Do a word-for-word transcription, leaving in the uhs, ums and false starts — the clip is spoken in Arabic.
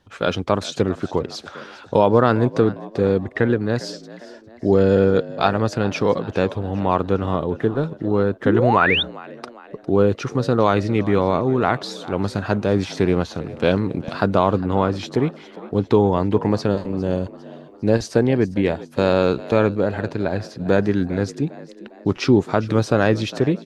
عشان تعرف تشتغل فيه كويس. هو عبارة عن ان انت بت... بتكلم ناس وعلى مثلا شقق بتاعتهم هم عارضينها او كده، وتكلمهم عليها وتشوف مثلا لو عايزين يبيعوا، او العكس لو مثلا حد عايز يشتري مثلا، فاهم، حد عارض ان هو عايز يشتري وانتوا عندكم مثلا آه، ناس تانية بتبيع، فتعرض بقى الحاجات اللي عايز تتباع دي للناس دي، وتشوف حد مثلا عايز يشتري